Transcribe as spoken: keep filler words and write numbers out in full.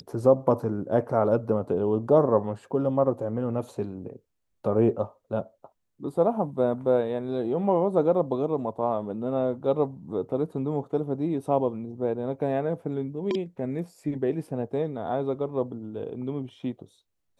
تظبط الاكل على قد ما تقدر وتجرب، مش كل مره تعمله نفس الطريقه، لا. بصراحة ب... ب... يعني يوم ما بعوز أجرب بجرب مطاعم، إن أنا أجرب طريقة اندومي مختلفة دي صعبة بالنسبة لي. أنا كان يعني في الاندومي كان نفسي بقالي سنتين عايز أجرب الاندومي بالشيتوس.